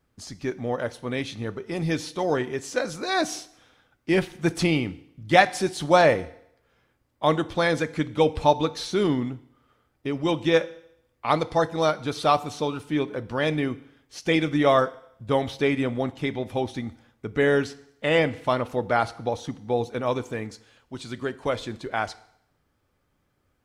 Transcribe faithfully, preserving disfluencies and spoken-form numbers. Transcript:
to get more explanation here, but in his story, it says this: if the team gets its way under plans that could go public soon, it will get on the parking lot just south of Soldier Field a brand new state-of-the-art dome stadium, one capable of hosting the Bears and Final Four basketball, Super Bowls, and other things, which is a great question to ask